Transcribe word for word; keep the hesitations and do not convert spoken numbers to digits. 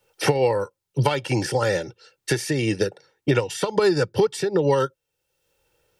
for Vikings land to see that, you know, somebody that puts in the work